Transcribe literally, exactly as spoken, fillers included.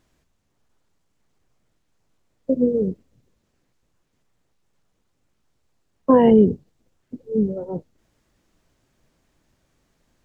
うん。はい。うん。